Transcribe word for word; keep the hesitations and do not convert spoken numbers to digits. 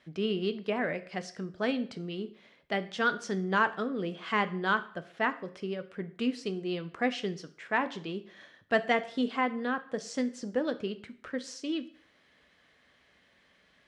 Indeed, Garrick has complained to me that Johnson not only had not the faculty of producing the impressions of tragedy, but that he had not the sensibility to perceive